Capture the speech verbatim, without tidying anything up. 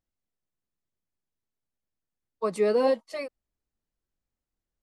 我觉得这